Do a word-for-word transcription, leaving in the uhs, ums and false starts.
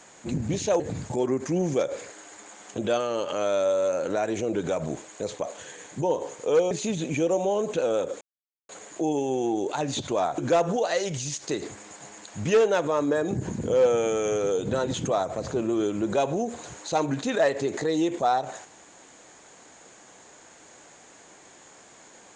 Bissau qu'on retrouve dans euh, la région de Gabou, n'est-ce pas? Bon, euh, si je remonte euh, au, à l'histoire, Gabou a existé bien avant même euh, dans l'histoire, parce que le, le Gabou, semble-t-il, a été créé par